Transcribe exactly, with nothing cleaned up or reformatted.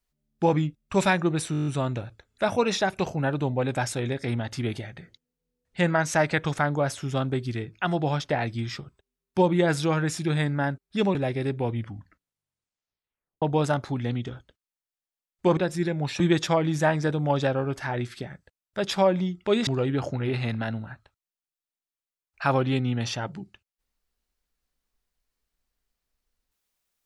بابی تفنگ رو به سوزان داد و خودش رفت و خونه رو دنبال وسایل قیمتی بگرده. هنمن سعی کرد تفنگ رو از سوزان بگیره اما باهاش درگیر شد. بابی از راه رسید و هنمن یه مشت لگد بابی بود. با بازم پول نمیداد. بابی از زیر مشت به چارلی زنگ زد و ماجرا رو تعریف کرد و چارلی با یه مورایی به خونه هنمن اومد. حوالی نیمه شب بود.